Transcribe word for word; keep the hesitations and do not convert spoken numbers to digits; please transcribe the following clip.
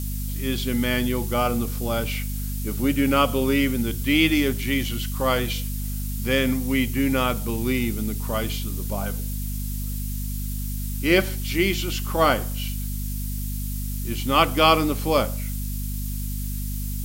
is Emmanuel, God in the flesh. If we do not believe in the deity of Jesus Christ, then we do not believe in the Christ of the Bible. If Jesus Christ is not God in the flesh,